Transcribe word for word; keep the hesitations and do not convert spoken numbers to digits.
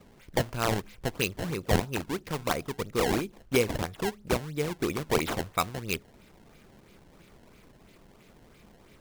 Đồng thời, thực hiện có hiệu quả nghị quyết không bảy của tỉnh ủy về sản xuất gắn với chuỗi giá trị sản phẩm nông nghiệp.